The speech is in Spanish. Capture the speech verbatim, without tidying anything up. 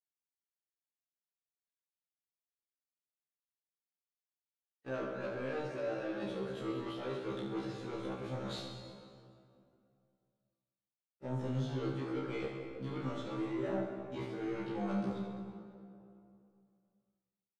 Claro, la primera vez que harán eso, que solo tú lo sabes, pero tú puedes decirlo a otras personas. Entonces, no sé, yo creo que, yo creo que no sabría y esperaría el último momento.